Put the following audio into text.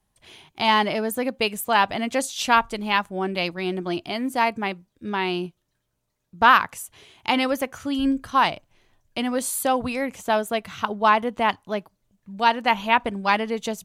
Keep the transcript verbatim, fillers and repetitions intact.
And it was like a big slab, and it just chopped in half one day randomly inside my my box. And it was a clean cut. And it was so weird because I was like, how, why did that like why did that happen? Why did it just